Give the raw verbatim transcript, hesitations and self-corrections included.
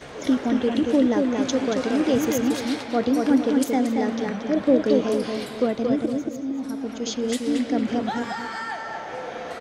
Three point eighty four lakh था, जो quarterly basis में fourteen point eighty seven lakh lakh पर हो गई है। क्वार्टरली बेसिस में यहाँ पर जो शेयर की इनकम है